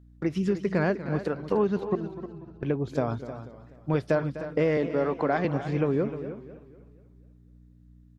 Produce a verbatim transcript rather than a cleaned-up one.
Preciso este canal muestra todos esos productos que le gustaban. Muestran el verdadero coraje, no sé si lo vio.